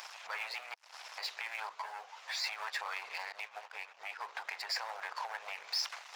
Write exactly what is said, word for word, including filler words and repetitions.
By using H P V O C O Choi and Lim Bong Peng, we hope to capture some of the common names.